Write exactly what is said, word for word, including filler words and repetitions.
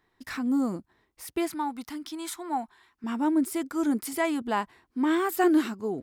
गिखाङो! स्पेस मावबिथांखिनि समाव माबा मोनसे गोरोन्थि जायोब्ला मा जानो हागौ?